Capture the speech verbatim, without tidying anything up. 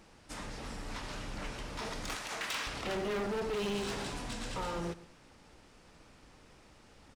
And there will be um,